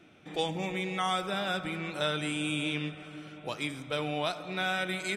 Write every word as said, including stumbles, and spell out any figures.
من عذاب أليم وإذ بوأنا